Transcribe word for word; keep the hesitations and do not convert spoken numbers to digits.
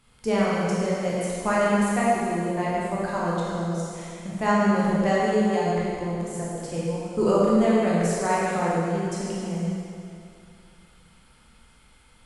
down into their midst quite unexpectedly the night before college closed, and found them with a bevy of young people at the supper table, who opened their ranks right heartily and took